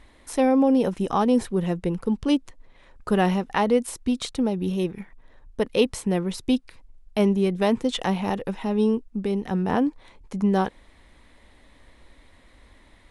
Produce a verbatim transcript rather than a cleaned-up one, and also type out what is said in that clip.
ceremony of the audience would have been complete could I have added speech to my behavior. But apes never speak, and the advantage I had of having been a man did not